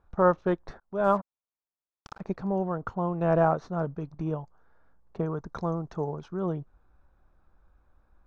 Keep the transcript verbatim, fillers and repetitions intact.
perfect. Well, I could come over and clone that out. It's not a big deal. Okay, with the clone tool, it's really